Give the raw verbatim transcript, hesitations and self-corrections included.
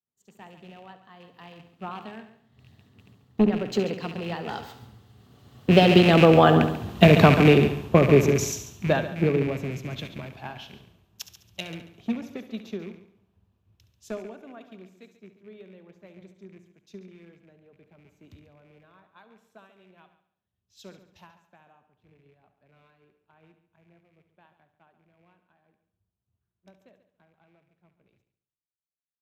decided, you know what, I, I'd rather be number two at a company I love than be number one at a company or business that really wasn't as much of my passion. And he was fifty-two, so it wasn't like he was sixty-three and they were saying, just do this for two years and then you'll become the C E O. I mean, I, I was signing up, sort of pass that opportunity up, and I, I, I never looked back. I thought, you know what, I, that's it. I, I love the company.